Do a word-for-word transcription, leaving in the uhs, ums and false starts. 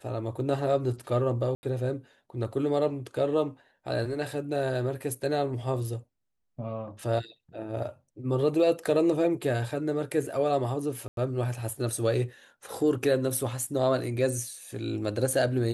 فلما كنا احنا بقى بنتكرم بقى وكده فاهم، كنا كل مرة بنتكرم على اننا خدنا مركز تاني على المحافظة. اه. ف آه، المرة دي بقى اتكرمنا فاهم، ك- خدنا مركز أول على محافظة. فاهم الواحد حاسس نفسه بقى إيه، فخور كده بنفسه، وحاسس إنه عمل إنجاز في المدرسة قبل ما